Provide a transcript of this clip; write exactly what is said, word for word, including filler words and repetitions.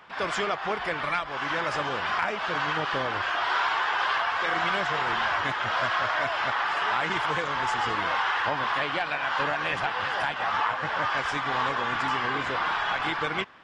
Torció la puerca el rabo, diría la Sabor. Ahí terminó todo. Terminó ese rey. Ahí fue donde sucedió. Como que ya la naturaleza me está llamando. Así como no, con muchísimo gusto. Aquí permite.